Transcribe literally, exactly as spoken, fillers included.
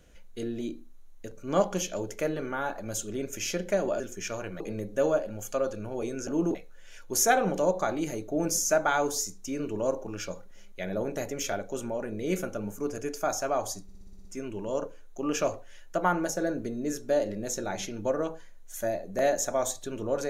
اللي اتناقش او اتكلم مع مسؤولين في الشركه وقال في شهر مايو ان الدواء المفترض ان هو ينزل له، والسعر المتوقع ليه هيكون سبعة وستين دولار كل شهر. يعني لو انت هتمشي على كوزما ار ان ايه فانت المفروض هتدفع سبعة وستين دولار كل شهر. طبعا مثلا بالنسبه للناس اللي عايشين بره فده سبعة وستين دولار زي